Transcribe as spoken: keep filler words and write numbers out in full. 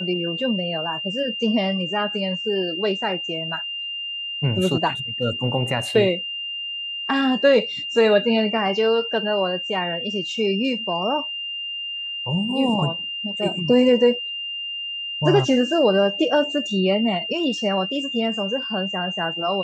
旅游就没有啦。可是今天你知道今天是卫赛节嘛？嗯，知不知道？是一个公共假期。对啊，对，所以我今天刚才就跟着我的家人一起去浴佛咯。哦，浴佛那个，对对对，这个其实是我的第二次体验呢，因为以前我第一次体验的时候是很小很小的时候。